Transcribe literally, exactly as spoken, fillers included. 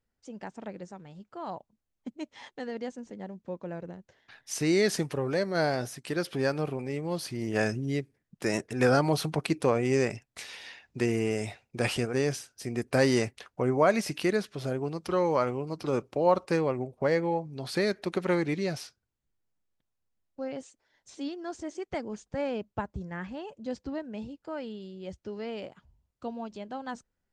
sin casa regreso a México. Me deberías enseñar un poco, la verdad. Sí, sin problema. Si quieres, pues ya nos reunimos y ahí te- le damos un poquito ahí de, de, de ajedrez, sin detalle. O igual, y si quieres, pues algún otro, algún otro deporte o algún juego, no sé, ¿tú qué preferirías? Pues sí, no sé si te guste patinaje. Yo estuve en México y estuve como yendo a unas